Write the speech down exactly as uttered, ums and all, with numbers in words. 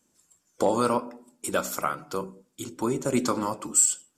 Povero ed affranto, il poeta ritornò a Tus.